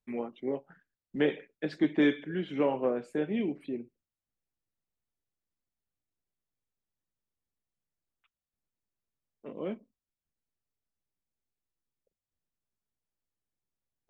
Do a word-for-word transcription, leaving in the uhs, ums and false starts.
moi, tu vois. Mais est-ce que t'es plus genre euh, série ou film? Ah ouais?